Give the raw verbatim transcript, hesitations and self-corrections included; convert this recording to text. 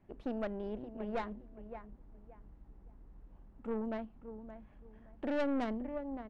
พิมพ์วันนี้หรือยังรู้ไหมรู้ไหมเรื่องนั้นเรื่องนั้น